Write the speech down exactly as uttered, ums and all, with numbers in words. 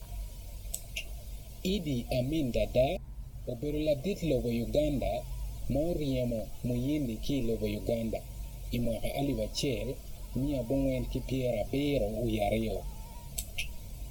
Idi Amin Dada obedo ladit lobo Uganda ma oryemo muyindi ki lobo Uganda i mwaka alip acel mia abongwen ki pyera abiro wi aryo.